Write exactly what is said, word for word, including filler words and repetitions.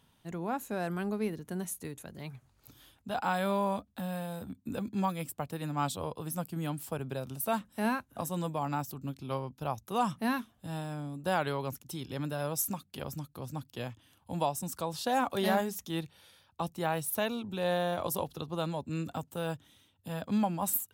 Roa før man går videre til neste utfordring? Det er jo eh, det er mange eksperter innom her, så, og vi snakker mye om forberedelse. Ja. Altså når barnet er stort nok til å prate, da. Ja. Eh, det er det jo ganske tidlig, men det er jo å snakke og snakke og snakke om hva som skal skje. Og jeg ja. husker at jeg selv ble også oppdratt på den måten at eh, mamma